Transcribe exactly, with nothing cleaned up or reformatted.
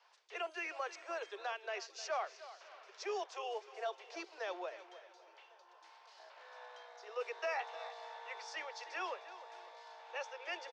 They don't do you much good if they're not nice and sharp. The Jewel Tool can help you keep them that way. See, look at that. You can see what you're doing. That's the ninja